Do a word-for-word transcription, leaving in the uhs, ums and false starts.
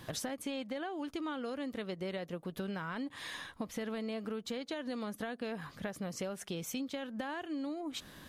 Stației de la ultima lor întrevedere a trecut un an, observă Negru, ceea ce ar demonstra că Krasnoselski e sincer, dar nu